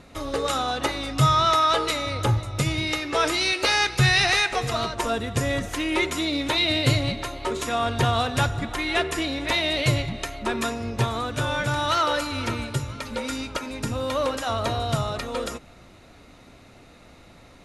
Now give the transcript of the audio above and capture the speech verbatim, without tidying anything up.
परदेसी जीवें खुशाला लख पियती में मैं मंगा रड़ाई ठीक नहीं ढोला